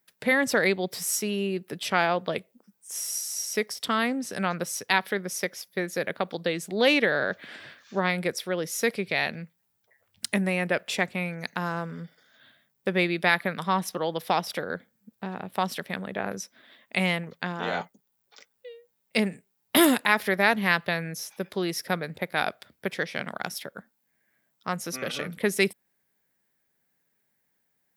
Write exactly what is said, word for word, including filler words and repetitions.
parents are able to see the child like six times. And on the, after the sixth visit, a couple days later, Ryan gets really sick again. And they end up checking um, the baby back in the hospital. The foster uh, foster family does. And, uh, yeah. and after that happens, the police come and pick up Patricia and arrest her on suspicion. Because mm-hmm. they